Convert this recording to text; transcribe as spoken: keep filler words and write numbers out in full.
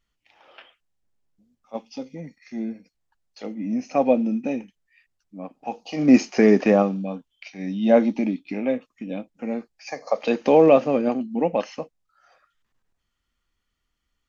갑자기 그 저기 인스타 봤는데 막 버킷리스트에 대한 막 그 이야기들이 있길래 그냥 그래 생- 갑자기 떠올라서 그냥 물어봤어.